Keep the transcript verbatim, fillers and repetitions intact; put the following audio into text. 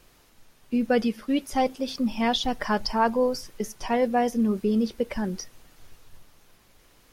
Über die frühzeitlichen Herrscher Karthagos ist teilweise nur wenig bekannt.